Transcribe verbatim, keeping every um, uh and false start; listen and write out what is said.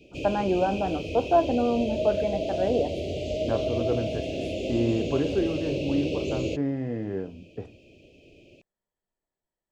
están ayudando a nosotros a tener un mejor bienestar de vida. Absolutamente. Y por eso yo creo que es muy importante